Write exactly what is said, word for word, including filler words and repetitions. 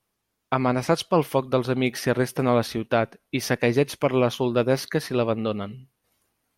Amenaçats pel foc dels amics si resten a la ciutat, i saquejats per la soldadesca si l'abandonen.